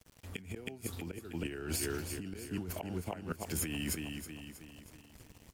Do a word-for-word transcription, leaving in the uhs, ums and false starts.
In Hill's later years, he lived with Alzheimer's disease.